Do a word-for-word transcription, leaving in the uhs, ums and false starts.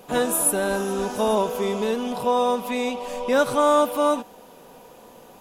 حس الخوف من خوفي يخاف